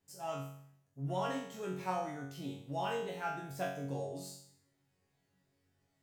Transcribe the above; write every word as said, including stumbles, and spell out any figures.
of wanting to empower your team, wanting to have them set the goals,